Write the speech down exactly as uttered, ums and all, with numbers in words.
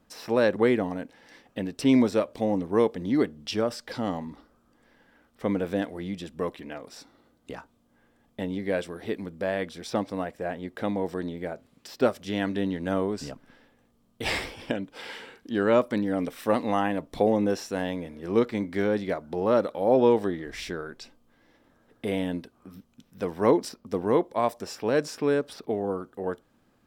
sled weight on it, and the team was up pulling the rope, and you had just come from an event where you just broke your nose. Yeah. And you guys were hitting with bags or something like that, and you come over and you got stuff jammed in your nose. Yep. And you're up and you're on the front line of pulling this thing, and you're looking good. You got blood all over your shirt. And the ropes, the rope off the sled slips or or